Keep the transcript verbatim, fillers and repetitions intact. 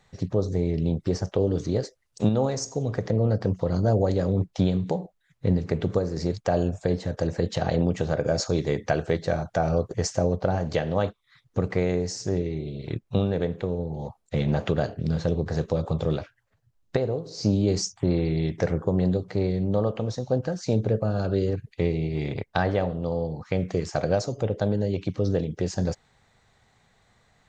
tipos de limpieza todos los días. No es como que tenga una temporada o haya un tiempo en el que tú puedes decir tal fecha, tal fecha hay mucho sargazo y de tal fecha a tal, esta otra ya no hay, porque es eh, un evento eh, natural, no es algo que se pueda controlar. Pero sí, este, te recomiendo que no lo tomes en cuenta. Siempre va a haber, eh, haya o no gente de sargazo, pero también hay equipos de limpieza en las